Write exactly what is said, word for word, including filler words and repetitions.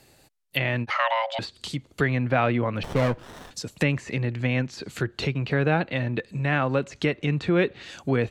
and how to just keep bringing value on the show. So thanks in advance for taking care of that. And now let's get into it with